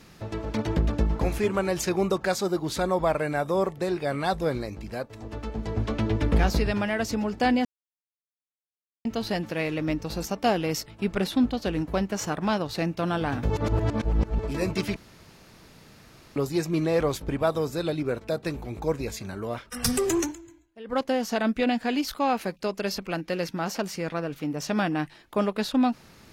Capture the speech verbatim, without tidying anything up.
Confirman el segundo caso de gusano barrenador del ganado en la entidad. Casi de manera simultánea, entre elementos estatales y presuntos delincuentes armados en Tonalá. Identifican los diez mineros privados de la libertad en Concordia, Sinaloa. El brote de sarampión en Jalisco afectó trece planteles más al cierre del fin de semana, con lo que suman